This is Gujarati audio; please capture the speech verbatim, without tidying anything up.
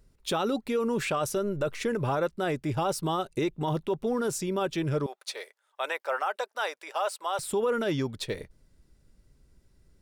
ચાલુક્યોનું શાસન દક્ષિણ ભારતના ઇતિહાસમાં એક મહત્વપૂર્ણ સીમાચિહ્નરૂપ છે, અને કર્ણાટકના ઇતિહાસમાં સુવર્ણ યુગ છે.